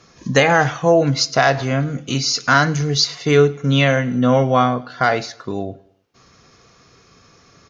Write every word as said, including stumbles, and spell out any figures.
Their home stadium is Andrews Field near Norwalk High School.